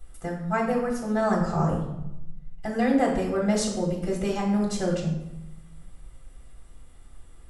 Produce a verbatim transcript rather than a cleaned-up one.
them why they were so melancholy, and learned that they were miserable because they had no children.